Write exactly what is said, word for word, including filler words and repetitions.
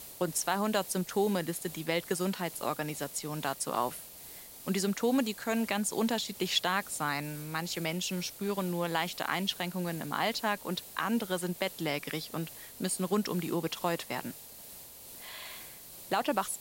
Rund zweihundert Symptome listet die Weltgesundheitsorganisation dazu auf. Und die Symptome, die können ganz unterschiedlich stark sein. Manche Menschen spüren nur leichte Einschränkungen im Alltag und andere sind bettlägerig und müssen rund um die Uhr betreut werden. Lauterbachs